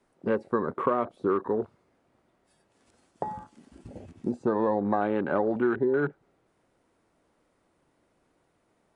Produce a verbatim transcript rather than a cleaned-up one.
That's from a crop circle. This is a little Mayan elder here.